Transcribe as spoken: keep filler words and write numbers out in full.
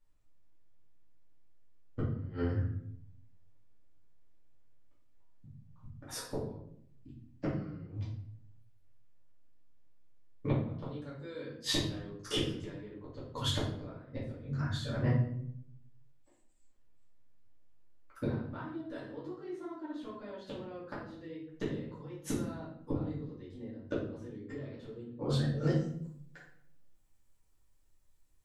うん。そう。うん。まあ、とにかく信頼を築き上げることに越したことはないね、それに関してはね。だから場合によってはね、お得意様から紹介をしてもらう感じでいって、こいつは悪いことできねえなって思わせるぐらいがちょうどいいのかもしれないけどね。